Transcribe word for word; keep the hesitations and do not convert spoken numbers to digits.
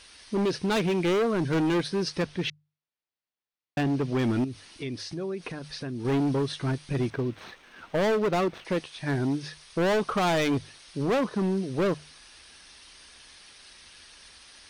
When Miss Nightingale and her nurses stepped ashore, a band of women in snowy caps and rainbow-striped petticoats, all with outstretched hands, all crying, "Welcome, welcome."